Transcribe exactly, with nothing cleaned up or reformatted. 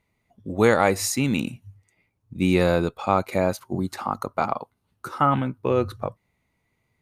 Where I See Me, the uh, the podcast where we talk about comic books, pop